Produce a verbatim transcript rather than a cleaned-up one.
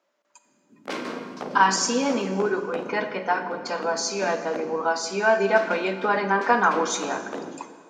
Hazien inguruko ikerketa, kontserbazioa eta dibulgazioa dira proiektuaren hanka nagusiak.